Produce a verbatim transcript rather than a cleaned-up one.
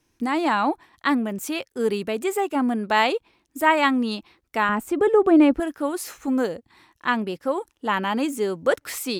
जोबनायाव, आं मोनसे ओरैबायदि जायगा मोनबाय, जाय आंनि गासिबो लुबैनायफोरखौ सुफुङो, आं बेखौ लानानै जोबोद खुसि।